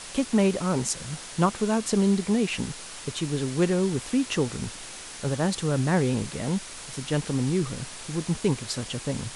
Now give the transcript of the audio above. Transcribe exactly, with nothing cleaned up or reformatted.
Kit made answer, not without some indignation, that she was a widow with three children, and that as to her marrying again, if the gentleman knew her, he wouldn't think of such a thing.